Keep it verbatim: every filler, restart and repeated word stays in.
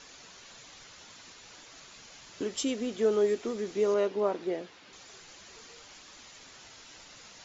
включи видео на ютубе белая гвардия